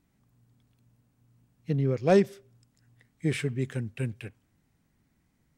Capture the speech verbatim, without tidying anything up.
In your life, you should be contented.